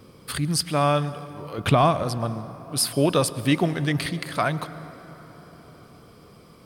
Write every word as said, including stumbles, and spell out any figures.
Friedensplan, klar, also man ist froh, dass Bewegung in den Krieg reinkommt.